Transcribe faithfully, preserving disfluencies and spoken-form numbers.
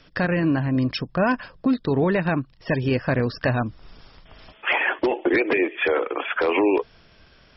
кареннага Мінчука, культуроляга Сергія Харэўскага. Ну, ведаеце, скажу